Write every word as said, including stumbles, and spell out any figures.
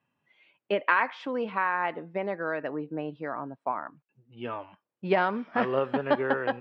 It actually had vinegar that we've made here on the farm. Yum. Yum. I love vinegar, and